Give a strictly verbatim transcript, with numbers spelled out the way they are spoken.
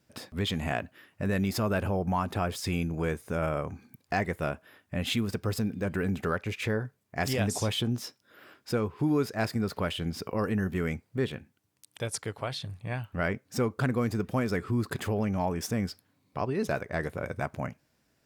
Vision had. And then you saw that whole montage scene with uh, Agatha, and she was the person that in the director's chair asking yes. the questions. So who was asking those questions or interviewing Vision? That's a good question. Yeah. Right. So kind of going to the point is like, who's controlling all these things? Probably is Agatha at that point.